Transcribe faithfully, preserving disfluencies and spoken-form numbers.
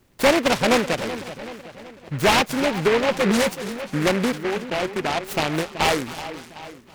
चरित्र हनन कर रही है। जांच में दोनों के बीच लंबी पूछताछ की बात सामने आई।